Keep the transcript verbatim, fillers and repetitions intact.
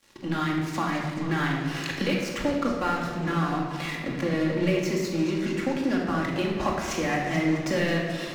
nine five nine. Let's talk about now the latest news. We're talking about mpox here, and uh,